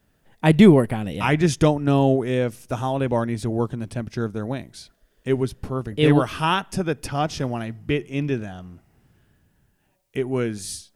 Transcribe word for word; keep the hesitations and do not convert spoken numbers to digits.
I do work on it, yeah. I just don't know if the Holiday Bar needs to work in the temperature of their wings. It was perfect. It they w- were hot to the touch, and when I bit into them, it was